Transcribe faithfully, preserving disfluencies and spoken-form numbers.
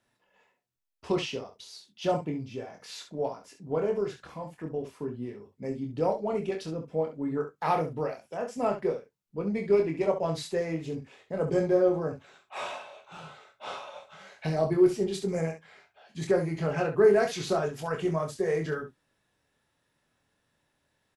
push-ups, jumping jacks, squats, whatever's comfortable for you. Now, you don't want to get to the point where you're out of breath. That's not good. Wouldn't be good to get up on stage and kind of bend over and, hey, I'll be with you in just a minute. Just got to get kind of had a great exercise before I came on stage, or